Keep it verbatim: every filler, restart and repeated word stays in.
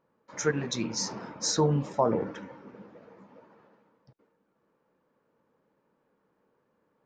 Trilogies soon followed.